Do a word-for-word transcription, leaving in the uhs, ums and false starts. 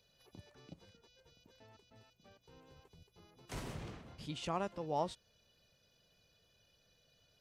He shot at the wall.